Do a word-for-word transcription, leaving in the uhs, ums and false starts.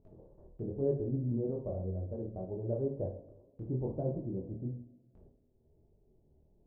Se le puede pedir dinero para adelantar el pago de la beca. Es importante que identifique